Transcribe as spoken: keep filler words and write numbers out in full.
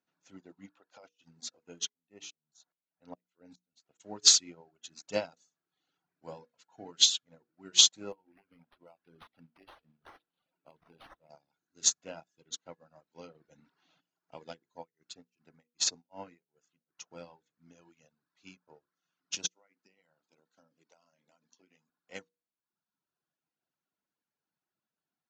through the repercussions of those conditions. And like, for instance, the fourth seal, which is death, well, of course, you know, we're still living throughout those conditions of this, uh, this death that is covering our globe. And I would like to call your attention to maybe Somalia with you know, twelve million people just right there that are currently dying, not including every